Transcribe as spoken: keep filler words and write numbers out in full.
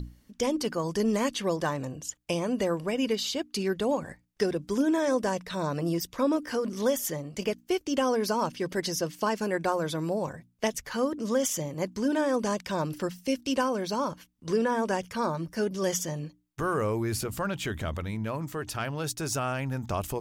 Dentigold and natural diamonds. And they're ready to ship to your door. Go to Blue Nile dot com and use promo code LISTEN to get fifty dollars off your purchase of five hundred dollars or more. That's code LISTEN at Blue Nile dot com for fifty dollars off. Blue Nile dot com, code LISTEN. Burrow is a furniture company known for timeless design and thoughtful